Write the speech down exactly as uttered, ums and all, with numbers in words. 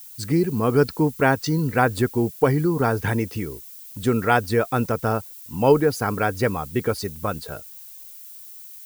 राजगिर मगधको प्राचीन राज्यको पहिलो राजधानी थियो, जुन राज्य अन्ततः मौर्य साम्राज्यमा विकसित बन्छ।